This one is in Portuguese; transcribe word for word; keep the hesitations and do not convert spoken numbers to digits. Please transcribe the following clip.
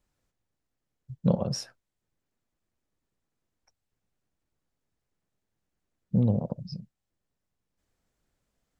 Nossa, nossa.